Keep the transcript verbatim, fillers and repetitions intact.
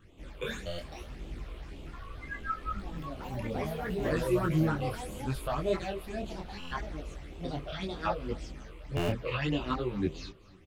Weiß jemand, wie man das Fahrwerk einfährt? Keine Ahnung mit. Keine Ahnung mit.